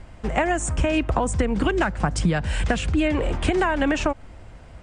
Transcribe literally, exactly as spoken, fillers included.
Aeroscape aus dem Gründerquartier. Da spielen Kinder eine Mischung